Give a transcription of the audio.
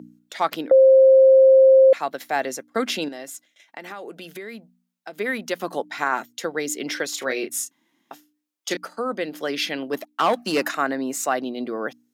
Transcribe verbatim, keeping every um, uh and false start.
talking how the Fed is approaching this and how it would be very a very difficult path to raise interest rates to curb inflation without the economy sliding into a recession.